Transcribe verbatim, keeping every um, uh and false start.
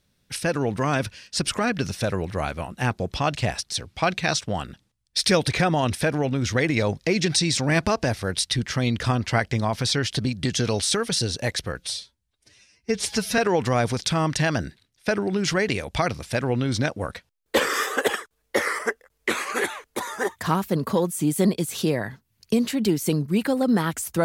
Federal Drive. Subscribe to the Federal Drive on Apple Podcasts or Podcast One. Still to come on Federal News Radio, agencies ramp up efforts to train contracting officers to be digital services experts. It's the Federal Drive with Tom Temin. Federal News Radio, part of the Federal News Network. Cough and cold season is here. Introducing Ricola Max Throat